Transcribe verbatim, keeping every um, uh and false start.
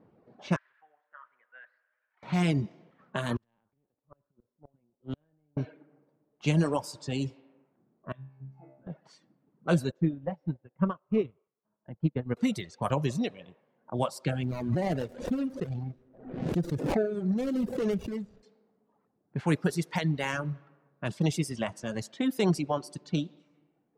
chapter four, starting at verse ten, and uh, the title this morning, Learning Generosity and Contentment. Those are the two lessons that come up here and keep getting repeated. It's quite obvious, isn't it, really? And what's going on there? There's two things. Just as Paul nearly finishes, before he puts his pen down and finishes his letter, there's two things he wants to teach